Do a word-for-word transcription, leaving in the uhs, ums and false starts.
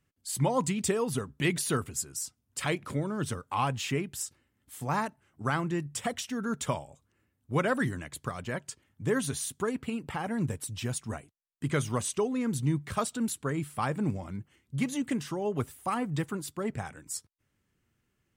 Small details are big surfaces. Tight corners are odd shapes. Flat, rounded, textured, or tall. Whatever your next project, there's a spray paint pattern that's just right. Because Rust-Oleum's new Custom Spray five in one gives you control with five different spray patterns.